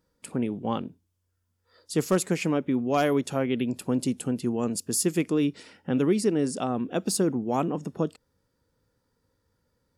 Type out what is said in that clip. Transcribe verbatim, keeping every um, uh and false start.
twenty-one. So your first question might be, why are we targeting twenty twenty-one specifically? And the reason is um, episode one of the podcast